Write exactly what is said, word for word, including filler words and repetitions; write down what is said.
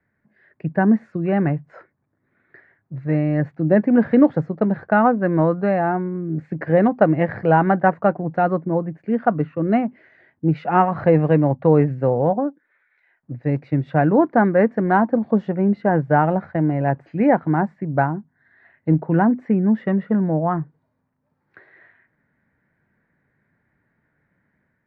כיתה מסוימת, והסטודנטים לחינוך שעשו את המחקר הזה מאוד היה סקרן אותם, איך, למה דווקא הקבוצה הזאת מאוד הצליחה, בשונה משאר החבר'ה מאותו אזור, וכשהם שאלו אותם בעצם, מה אתם חושבים שעזר לכם להצליח, מה הסיבה? הם כולם ציינו שם של מורה.